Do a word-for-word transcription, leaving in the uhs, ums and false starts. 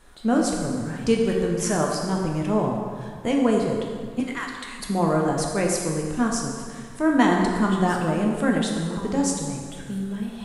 Most of them did with themselves nothing at all. They waited, in attitudes more or less gracefully passive, for a man to come that way and furnish them with a destiny.